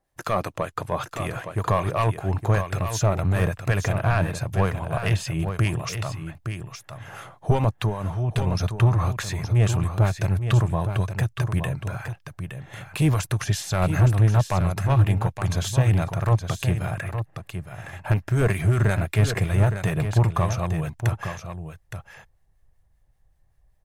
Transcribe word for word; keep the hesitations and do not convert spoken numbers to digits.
kaatopaikkavahtia, joka oli alkuun koettanut saada meidät pelkän äänensä voimalla esiin piilostamme. Huomattuaan huutelunsa turhaksi, mies oli päättänyt turvautua kättä pidempään. Kiivastuksissaan hän oli napannut vahdinkoppinsa seinältä rottakiväärin. Hän pyöri hyrränä keskellä jätteiden purkausaluetta,